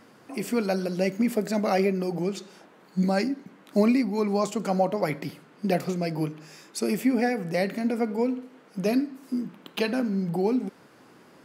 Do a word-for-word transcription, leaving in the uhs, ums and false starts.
If you like me, for example, I had no goals. My only goal was to come out of I T. That was my goal. So if you have that kind of a goal, then get a goal